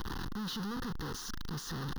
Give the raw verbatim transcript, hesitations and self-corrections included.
"You should look at this," he said.